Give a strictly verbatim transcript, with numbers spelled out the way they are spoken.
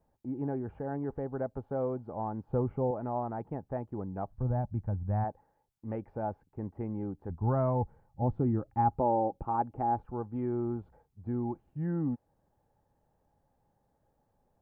you, you know, you're sharing your favorite episodes on social and all, and I can't thank you enough for that, because that makes us continue to grow. Also, your Apple podcast reviews do huge